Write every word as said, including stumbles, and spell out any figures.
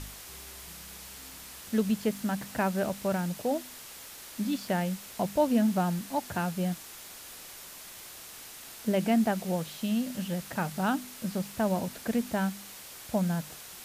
Lubicie smak kawy o poranku? Dzisiaj opowiem Wam o kawie. Legenda głosi, że kawa została odkryta ponad